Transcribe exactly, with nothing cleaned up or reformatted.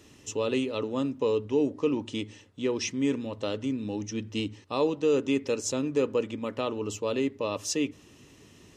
سوالي اړوند په دوو کلو کې یو شمیر معتادین موجود دي او د دې ترڅنګ د برګي مټال ولسوالۍ په افسي